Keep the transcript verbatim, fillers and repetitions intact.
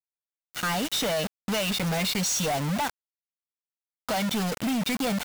海水为什么是咸的？关注荔枝电台。